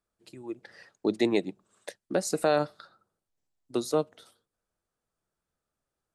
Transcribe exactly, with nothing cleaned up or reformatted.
وال- والدنيا دي. بس ف بالظبط.